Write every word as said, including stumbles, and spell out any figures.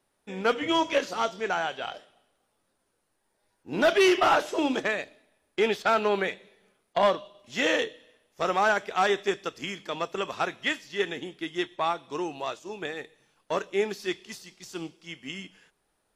नबियों के साथ मिलाया जाए। नबी मासूम है इंसानों में, और ये फरमाया कि आयत तत्हीर का मतलब हरगिज ये नहीं कि ये पाक गुरू मासूम है और इनसे किसी किस्म की भी